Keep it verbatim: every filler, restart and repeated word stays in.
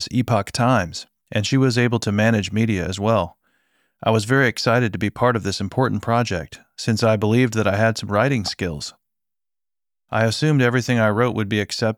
Epoch Times, and she was able to manage media as well. I was very excited to be part of this important project, since I believed that I had some writing skills. I assumed everything I wrote would be accepted